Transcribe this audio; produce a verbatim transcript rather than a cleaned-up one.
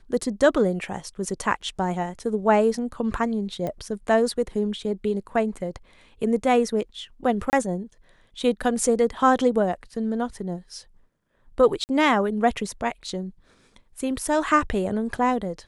that a double interest was attached by her to the ways and companionships of those with whom she had been acquainted in the days which, when present, she had considered hardly worked and monotonous, but which now, in retrospection, seemed so happy and unclouded.